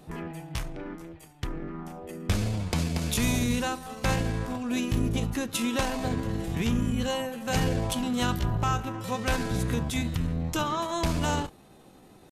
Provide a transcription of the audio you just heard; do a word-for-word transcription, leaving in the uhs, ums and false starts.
Tu l'appelles pour lui dire que tu l'aimes, lui révèle qu'il n'y a pas de problème puisque tu t'en as.